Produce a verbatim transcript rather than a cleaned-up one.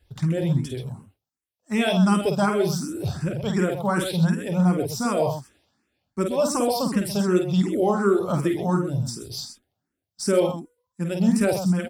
committing to. And not that that was a big enough question in and of itself, but let's also consider the order of the ordinances. So in the New Testament,